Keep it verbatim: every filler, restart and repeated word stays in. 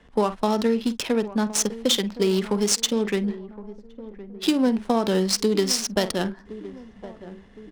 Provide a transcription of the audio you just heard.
For a father, he careth not sufficiently for his children. Human fathers do this better.